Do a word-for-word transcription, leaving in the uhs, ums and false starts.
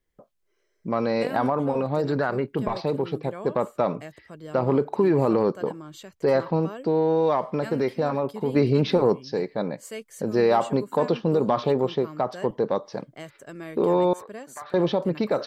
মানে Den আমার মনে হয় যদি আমি একটু kokar och বাসায় বসে থাকতে kronograf, পারতাম ett par তাহলে খুবই ভালো হতো। diamantillfattade তো এখন manschettknappar, তো আপনাকে en দেখে আমার খুবই klockrent হিংসা হচ্ছে ring, এখানে, যে আপনি কত sexhundratjugofem সুন্দর বাসায় বসে কাজ punkt i kontanter, করতে পারছেন। ett তো American Express, বাসায় বসে আপনি কি কাজ